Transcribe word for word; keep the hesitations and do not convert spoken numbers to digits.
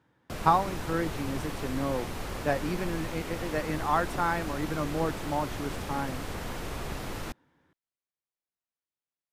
How encouraging is it to know that even in, that in our time, or even a more tumultuous time,